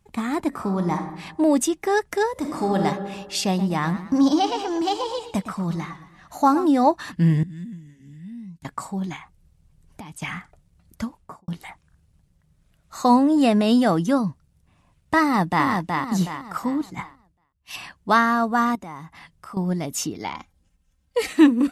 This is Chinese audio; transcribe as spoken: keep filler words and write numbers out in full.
嘎的哭了，母鸡咯咯的哭了，山羊咩咩的哭了，黄牛嗯的哭了，大家都哭了。哄也没有用，爸爸也哭了，哇哇的哭了起来。